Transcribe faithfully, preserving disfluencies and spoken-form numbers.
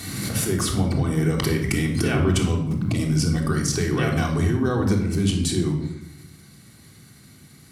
six one point eight update. The game, the yeah. original game is in a great state right yeah. now. But here we are with the Division two.